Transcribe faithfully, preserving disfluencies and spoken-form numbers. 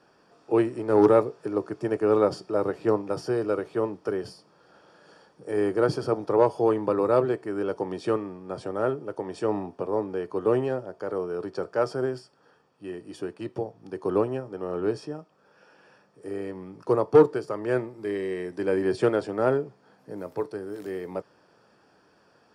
hoy inaugurar lo que tiene que ver la, la región, la sede de la región tres. Eh, gracias a un trabajo invalorable que de la Comisión Nacional, la Comisión, perdón, de Colonia, a cargo de Richard Cáceres y, y su equipo de Colonia, de Nueva Helvecia, eh, con aportes también de, de la Dirección Nacional, en aportes de, de